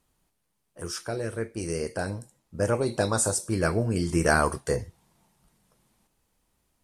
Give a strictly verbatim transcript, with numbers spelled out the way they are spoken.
Euskal errepideetan berrogeita hamazazpi lagun hil dira aurten.